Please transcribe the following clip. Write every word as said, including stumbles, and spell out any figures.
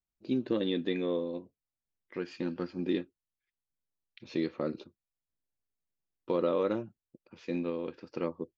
Quinto año tengo recién pasantía, así que falta. Por ahora, haciendo estos trabajos.